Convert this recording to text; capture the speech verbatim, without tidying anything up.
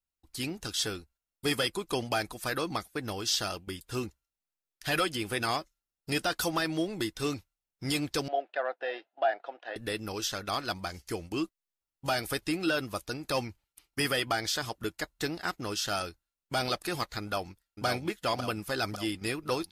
chiến thật sự. Vì vậy cuối cùng bạn cũng phải đối mặt với nỗi sợ bị thương. Hãy đối diện với nó. Người ta không ai muốn bị thương. Nhưng trong môn karate, bạn không thể để nỗi sợ đó làm bạn chồn bước. Bạn phải tiến lên và tấn công. Vì vậy bạn sẽ học được cách trấn áp nỗi sợ. Bạn lập kế hoạch hành động. Bạn biết rõ mình phải làm gì nếu đối